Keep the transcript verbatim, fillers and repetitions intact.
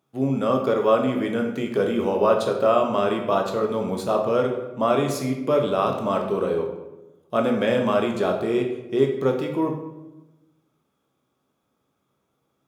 હું ન કરવાની વિનંતી કરી હોવા છતાં મારી પાછળનો મુસાફર મારી સીટ પર લાત મારતો રહ્યો અને મેં મારી જાતે એક પ્રતિકૂળ